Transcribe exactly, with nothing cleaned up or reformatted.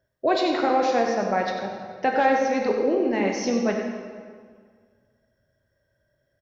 Очень хорошая собачка. Такая с виду умная, симпатичная.